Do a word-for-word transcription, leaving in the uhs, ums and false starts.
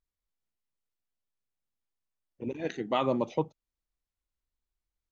في الاخر بعد ما تحط.